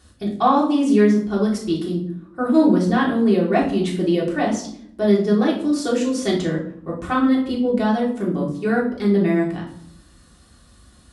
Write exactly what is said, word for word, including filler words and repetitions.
In all these years of public speaking, her home was not only a refuge for the oppressed, but a delightful social center where prominent people gathered from both Europe and America.